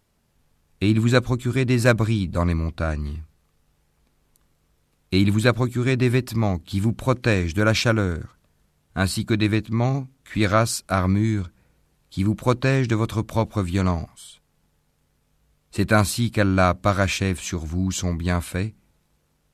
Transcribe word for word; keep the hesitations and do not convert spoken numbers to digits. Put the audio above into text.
Et il vous a procuré des abris dans les montagnes. Et il vous a procuré des vêtements qui vous protègent de la chaleur, ainsi que des vêtements, cuirasses, armures, qui vous protègent de votre propre violence. C'est ainsi qu'Allah parachève sur vous son bienfait,